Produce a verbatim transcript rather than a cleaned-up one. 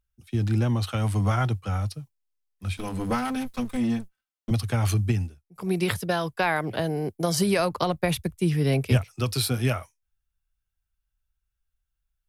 Via dilemma's ga je over waarde praten. En als je dan over waarde hebt, dan kun je met elkaar verbinden. Dan kom je dichter bij elkaar en dan zie je ook alle perspectieven, denk ik. Ja, dat is, uh, ja.